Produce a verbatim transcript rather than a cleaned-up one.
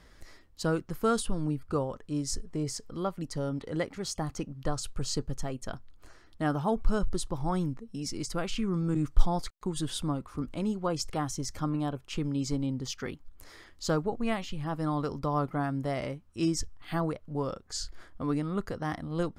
So the first one we've got is this lovely termed electrostatic dust precipitator. Now the whole purpose behind these is to actually remove particles of smoke from any waste gases coming out of chimneys in industry. So what we actually have in our little diagram there is how it works, and we're going to look at that in a little